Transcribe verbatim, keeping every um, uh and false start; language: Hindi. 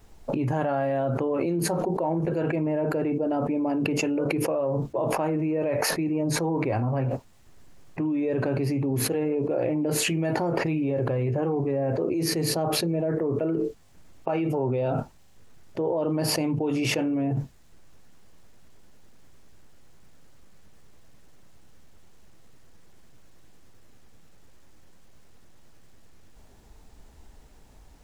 इधर आया, तो इन सबको काउंट करके मेरा करीबन आप ये मान के चलो कि फाइव ईयर एक्सपीरियंस हो गया ना भाई। टू ईयर का किसी दूसरे इंडस्ट्री में था, थ्री ईयर का इधर हो गया है, तो इस हिसाब से मेरा टोटल फाइव हो गया। तो और मैं सेम पोजीशन में,